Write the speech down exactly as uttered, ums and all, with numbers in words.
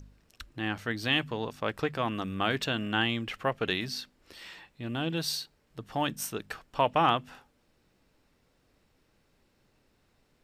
Now, for example, if I click on the motor named properties, you'll notice the points that pop up